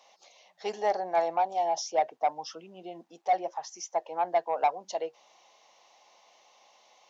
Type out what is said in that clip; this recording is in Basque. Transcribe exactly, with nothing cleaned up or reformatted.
Hitlerren Alemania naziak eta Mussoliniren Italia faxistak emandako laguntzarekin